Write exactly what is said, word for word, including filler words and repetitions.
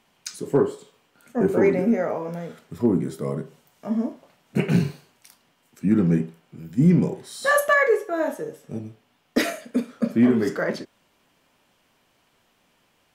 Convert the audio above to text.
So first, from braiding hair all night. Before we get started, uh huh. For you to make the most. Just start these glasses. Uh-huh. For you to make scratch it.